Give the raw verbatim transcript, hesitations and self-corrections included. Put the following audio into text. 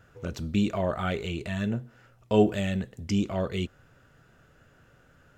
That's B R I A N O N D R A